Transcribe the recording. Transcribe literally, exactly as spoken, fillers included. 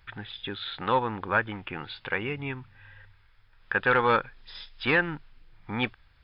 с новым гладеньким строением, которого стен не